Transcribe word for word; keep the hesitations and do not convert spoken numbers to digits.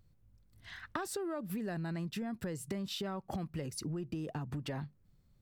Aso Rock Villa na Nigerian presidential complex wey dey Abuja.